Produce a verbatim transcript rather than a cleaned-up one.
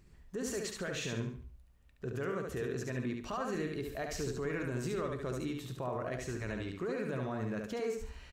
This expression, the derivative, is going to be positive if x is greater than zero, because e to the power x is going to be greater than one in that case.